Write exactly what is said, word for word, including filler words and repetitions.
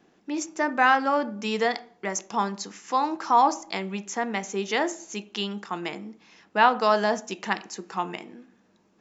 Mister Barlow didn't respond to phone calls and written messages seeking comment while Gollars declined to comment